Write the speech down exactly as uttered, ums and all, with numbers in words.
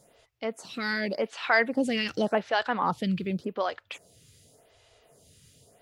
It's hard. It's hard because I like, I feel like I'm often giving people, like, tr